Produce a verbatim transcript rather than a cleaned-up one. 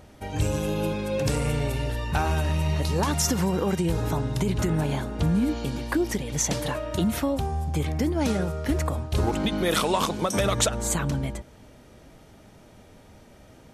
Het laatste vooroordeel van Dirk de Noël. Nu in de culturele centra. Info dirk de noël punt com. Er wordt niet meer gelachen met mijn accent. Samen met